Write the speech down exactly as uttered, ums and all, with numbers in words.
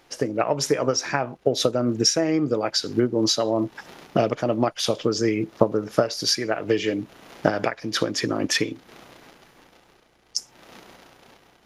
thing. Now, obviously, others have also done the same, the likes of Google and so on. Uh, but kind of Microsoft was the probably the first to see that vision uh, back in twenty nineteen.